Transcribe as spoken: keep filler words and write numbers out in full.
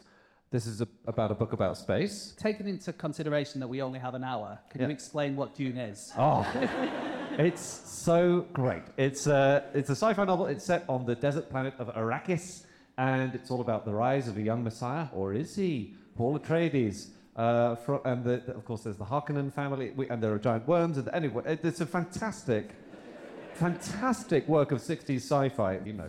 This is a, about a book about space. Taking into consideration that we only have an hour, can yeah. you explain what Dune is? Oh, it's so great. It's a, it's a sci-fi novel. It's set on the desert planet of Arrakis, and it's all about the rise of a young messiah, or is he? Paul Atreides. Uh, from, and the, the, of course, there's the Harkonnen family, we, and there are giant worms. And anyway, it, it's a fantastic, fantastic work of sixties sci-fi. You know,